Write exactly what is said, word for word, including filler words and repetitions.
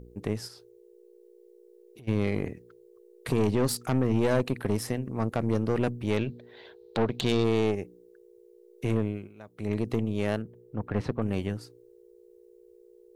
eh, que ellos a medida que crecen van cambiando la piel porque el- la piel que tenían no crece con ellos.